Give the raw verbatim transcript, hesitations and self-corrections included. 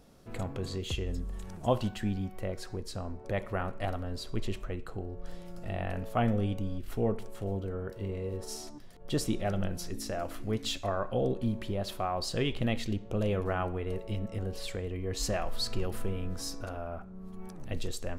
composition of the three D text with some background elements, which is pretty cool. And finally, the fourth folder is just the elements itself, which are all E P S files, so you can actually play around with it in Illustrator yourself, scale things, uh, adjust them